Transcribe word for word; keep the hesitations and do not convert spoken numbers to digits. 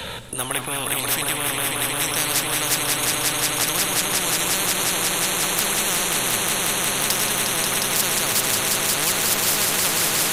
നമ്മളിപ്പോൾ